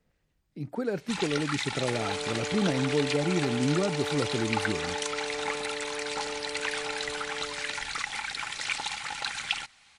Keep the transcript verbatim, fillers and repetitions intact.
In quell'articolo lei dice tra l'altro, la prima è involgarire il linguaggio sulla televisione.